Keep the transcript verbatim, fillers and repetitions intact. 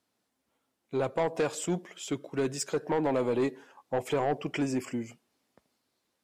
La panthère souple se coula discrètement dans la vallée, en flairant toutes les effluves.